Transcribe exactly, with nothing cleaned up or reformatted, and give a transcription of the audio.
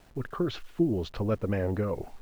would curse fools to let the man go.